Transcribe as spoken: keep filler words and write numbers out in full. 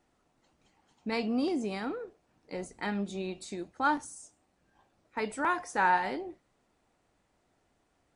Magnesium is M G two plus. Hydroxide